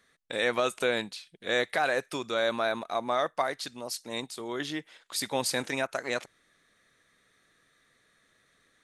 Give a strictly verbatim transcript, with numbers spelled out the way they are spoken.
É bastante. É, cara, é tudo. É, ma- a maior parte dos nossos clientes hoje se concentra em ata- em